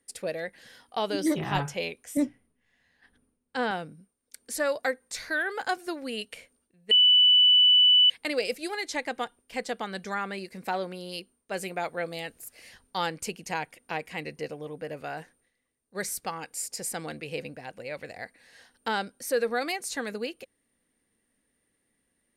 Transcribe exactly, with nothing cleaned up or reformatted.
Twitter, all those yeah. hot takes. Um, so our term of the week. This... Anyway, if you want to check up on, catch up on the drama, you can follow me buzzing about romance on TikTok. I kind of did a little bit of a response to someone behaving badly over there. Um, so the romance term of the week.